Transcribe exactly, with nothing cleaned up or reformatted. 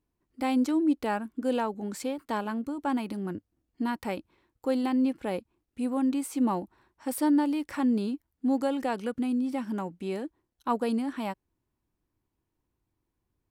दाइनजौ मिटार गोलाव गंसे दालांबो बानायदोंमोन, नाथाय कल्याणनिफ्राय भिवन्डीसिमाव हसन आली खाननि मुगल गाग्लोबनायनि जाहोनाव बेयो आवगायनो हायाखै।